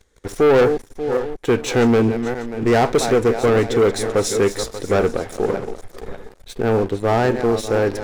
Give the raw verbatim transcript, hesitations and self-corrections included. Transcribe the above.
four to determine the opposite of the quantity two x plus six divided by four. So now we'll divide both sides